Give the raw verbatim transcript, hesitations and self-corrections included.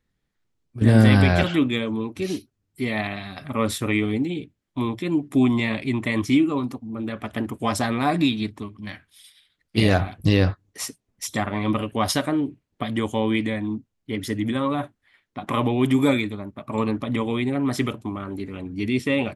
Dan saya pikir Benar. juga mungkin ya Rosario ini mungkin punya intensi juga untuk mendapatkan kekuasaan lagi gitu. Nah, ya Iya, iya. se- secara yang berkuasa kan Pak Jokowi dan ya bisa dibilang lah Pak Prabowo juga gitu kan. Pak Prabowo dan Pak Jokowi ini kan masih berteman gitu kan. Jadi saya nggak